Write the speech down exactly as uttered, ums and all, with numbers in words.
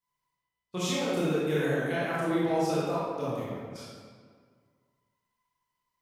So she went to the, get her haircut after we both said, "Oh, don't do that."